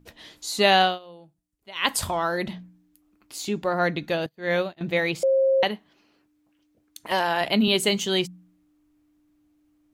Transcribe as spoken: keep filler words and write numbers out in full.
So that's hard. Super hard to go through and very sad. Uh, and he essentially